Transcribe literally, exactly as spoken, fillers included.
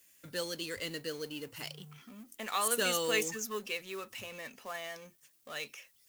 ability or inability to pay. Mm-hmm. And all of so, these places will give you a payment plan, like